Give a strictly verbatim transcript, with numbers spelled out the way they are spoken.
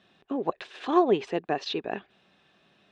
"Oh, what folly!" said Bathsheba.